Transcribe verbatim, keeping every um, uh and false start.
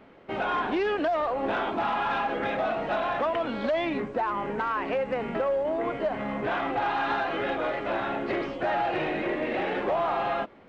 You know, down by the riverside, gonna lay down my heavy load. Down by the riverside, to study and war.